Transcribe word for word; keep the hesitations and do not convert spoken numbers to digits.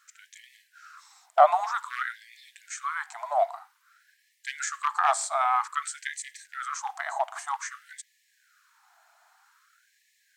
что ты... Оно уже правильно, на этом человеке много. Тем, что как раз в конце тридцатых произошел переход к всеобщему